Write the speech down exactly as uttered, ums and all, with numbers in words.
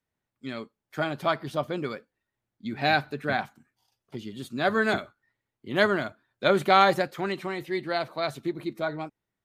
you know, trying to talk yourself into it. You have to draft them because you just never know. You never know. Those guys, that twenty twenty-three draft class that people keep talking about,